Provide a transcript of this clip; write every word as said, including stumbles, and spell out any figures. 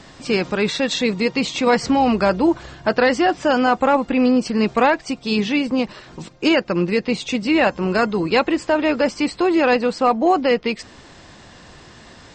происшедшие в две тысячи восьмом году, отразятся на правоприменительной практике и жизни в этом две тысячи девятом году. Я представляю гостей в студии «Радио Свобода». Это